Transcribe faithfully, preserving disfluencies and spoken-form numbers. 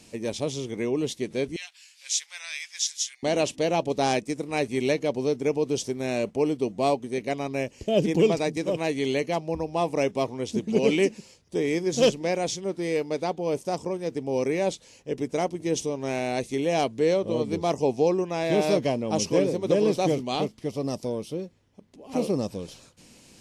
για εσάς γριούλες και τέτοια. Σήμερα είδηση της ημέρας, πέρα από τα κίτρινα γυλαίκα που δεν τρέπονται στην ε, πόλη του ΠΑΟΚ και κάνανε κίνημα τα κίτρινα γυλαίκα, μόνο μαύρα υπάρχουν στην πόλη. Η είδηση της ημέρας είναι ότι μετά από επτά χρόνια τιμωρίας επιτράπηκε στον ε, Αχιλλέα Μπέο, τον δήμαρχο Βόλου, να ε, ασχοληθεί με το πρωτάθλημα. Ποιος τον αθώωσε? Ποιος τον αθώωσε?